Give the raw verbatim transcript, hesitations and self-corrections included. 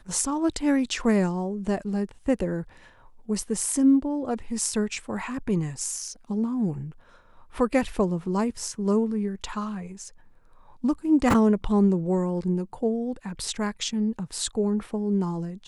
The solitary trail that led thither was the symbol of his search for happiness, alone, forgetful of life's lowlier ties, looking down upon the world in the cold abstraction of scornful knowledge.